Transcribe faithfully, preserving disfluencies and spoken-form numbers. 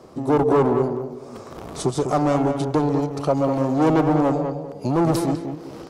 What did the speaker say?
góorgóorlu su si amee lu ci dëng it xamal ne yéene bi moom mu ngi fi